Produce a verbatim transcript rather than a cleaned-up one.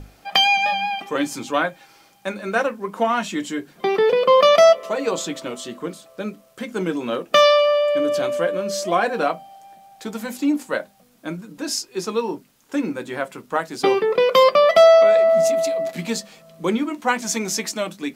for instance, right? And, and that requires you to play your six note sequence, then pick the middle note in the tenth fret and then slide it up to the fifteenth fret. And th this is a little thing that you have to practice. So, uh, because when you've been practicing six notedly,